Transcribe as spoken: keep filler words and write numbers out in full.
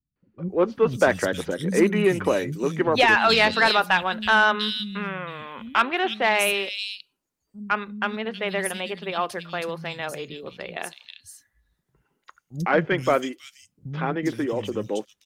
Let's let's backtrack a second. A D and Clay. Let's give our yeah. Oh yeah, I forgot about that one. Um, hmm, I'm gonna say, I'm I'm gonna say they're gonna make it to the altar. Clay will say no. A D will say yes. I think by the time they get to the altar, they're both